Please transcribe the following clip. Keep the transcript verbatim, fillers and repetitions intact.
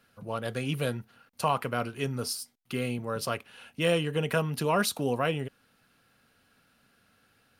one, and they even talk about it in this game where it's like, yeah, you're going to come to our school, right? And you're